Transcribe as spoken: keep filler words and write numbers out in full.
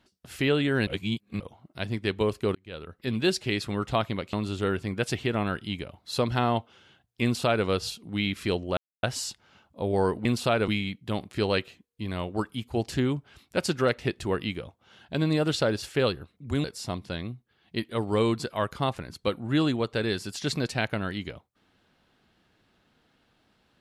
failure and ego. I think they both go together. In this case, when we're talking about ketones or everything, that's a hit on our ego. Somehow inside of us, we feel less, or inside of we don't feel like, you know, we're equal to. That's a direct hit to our ego. And then the other side is failure. When it's something, it erodes our confidence. But really what that is, it's just an attack on our ego.